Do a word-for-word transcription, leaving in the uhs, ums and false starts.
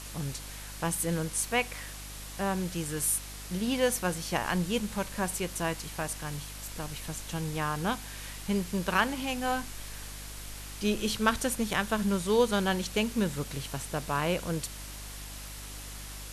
Und was Sinn und Zweck ähm, dieses Liedes, was ich ja an jedem Podcast jetzt seit, ich weiß gar nicht, glaube ich fast schon ein Jahr, ne, hinten dran hänge, die, ich mache das nicht einfach nur so, sondern ich denke mir wirklich was dabei und